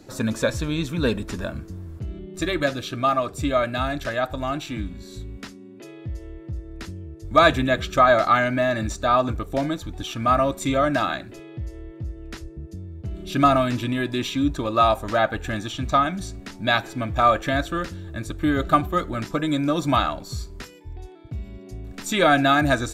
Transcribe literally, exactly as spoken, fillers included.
and accessories related to them. Today we have the Shimano T R nine Triathlon shoes. Ride your next tri or Ironman in style and performance with the Shimano T R nine. Shimano engineered this shoe to allow for rapid transition times, maximum power transfer, and superior comfort when putting in those miles. T R nine has a